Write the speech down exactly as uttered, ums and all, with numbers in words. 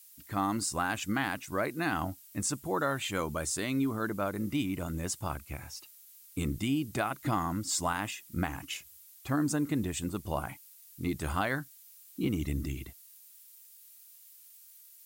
com slash match right now and support our show by saying you heard about Indeed on this podcast. Indeed.com slash match. Terms and conditions apply. Need to hire? You need Indeed.